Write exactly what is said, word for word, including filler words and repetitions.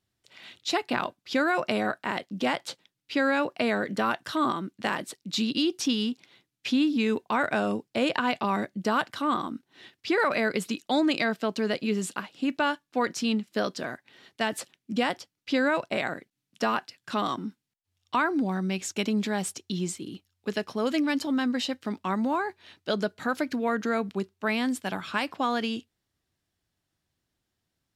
Check out Puro Air at get puro air dot com. That's G E T P U R O A I R dot com. Puro Air is the only air filter that uses a HEPA fourteen filter. That's get puro air dot com. Armoire makes getting dressed easy. With a clothing rental membership from Armoire, build the perfect wardrobe with brands that are high quality